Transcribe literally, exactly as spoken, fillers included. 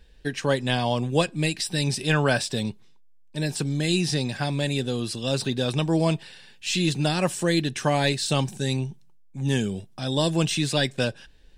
research right now on what makes things interesting, and it's amazing how many of those Leslie does. Number one, she's not afraid to try something new. I love when she's like the